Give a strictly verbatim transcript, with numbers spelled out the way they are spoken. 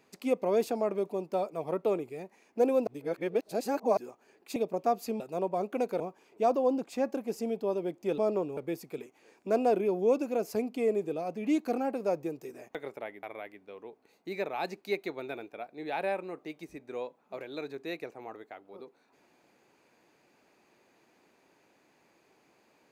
ರಾಜಕೀಯ ಪ್ರವೇಶ ಮಾಡಬೇಕು ಅಂತ ನಾವು ಹೊರಟವನಿಗೆ ನನಗೊಂದು ಕ್ಷಿಗ ಪ್ರತಾಪ್ ಸಿಂಹ ನಾನೊಬ್ಬ ಅಂಕಣಕರ ಯಾವುದೋ ಒಂದು ಕ್ಷೇತ್ರಕ್ಕೆ ಸೀಮಿತವಾದ ವ್ಯಕ್ತಿ ಅಲ್ಲ ಅನ್ನೋನು ಬೇಸಿಕಲಿ ನನ್ನ ಓದುಗರ ಸಂಖ್ಯೆ ಏನಿದೆಯಲ್ಲ ಅದು ಇಡೀ ಕರ್ನಾಟಕದಾದ್ಯಂತ ಇದೆ. ಪತ್ರಕರ್ತರಾಗಿದ್ದವರು ಈಗ ರಾಜಕೀಯಕ್ಕೆ ಬಂದ ನಂತರ ನೀವು ಯಾರ್ಯಾರನ್ನು ಟೀಕಿಸಿದ್ರೋ ಅವರೆಲ್ಲರ ಜೊತೆ ಕೆಲಸ ಮಾಡಬೇಕಾಗ್ಬೋದು.